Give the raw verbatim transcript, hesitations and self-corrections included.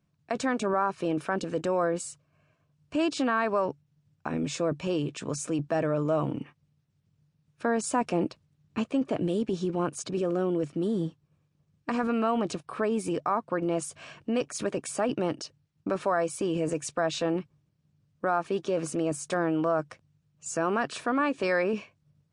I turned to Rafi in front of the doors. Paige and I will... I'm sure Paige will sleep better alone. For a second, I think that maybe he wants to be alone with me. I have a moment of crazy awkwardness mixed with excitement before I see his expression. Rafi gives me a stern look. So much for my theory.